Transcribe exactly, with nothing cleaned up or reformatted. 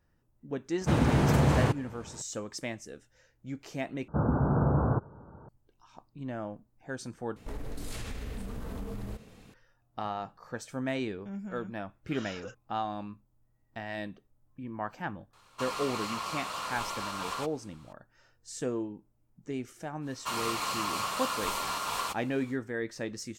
What Disney thinks is that universe is so expansive. You can't make, you know, Harrison Ford, uh, Christopher Mayhew, mm-hmm. or no, Peter Mayhew, um, and Mark Hamill. They're older. You can't cast them in those roles anymore. So they found this way to incorporate that. I know you're very excited to see